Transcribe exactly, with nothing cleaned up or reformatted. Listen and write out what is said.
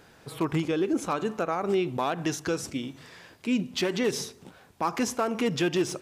तो ठीक है, लेकिन साजिद तरार ने एक बात डिस्कस की कि जजेस, पाकिस्तान के जजेस